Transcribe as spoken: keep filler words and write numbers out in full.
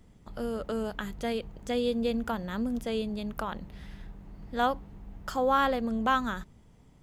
เออเอออ่ะใจใจเย็นๆก่อนนะมึงใจเย็นๆก่อนแล้วเขาว่าอะไรมึงบ้างอะ